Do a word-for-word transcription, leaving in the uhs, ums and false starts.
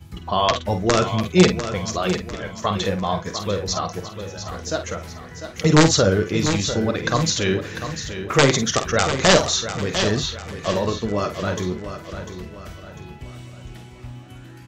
part of working in things like, you know, frontier markets, global south, et cetera. It also is useful when it comes to creating structure out of chaos, which is a lot of the work that I do with work that I do with work.